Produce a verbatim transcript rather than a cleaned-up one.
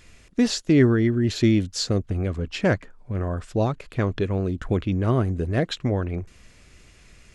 This theory received something of a check when our flock counted only twenty-nine the next morning.